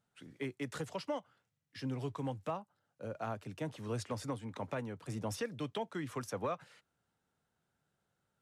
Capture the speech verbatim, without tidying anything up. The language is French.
Et, et très franchement, je ne le recommande pas euh, à quelqu'un qui voudrait se lancer dans une campagne présidentielle, d'autant qu'il faut le savoir,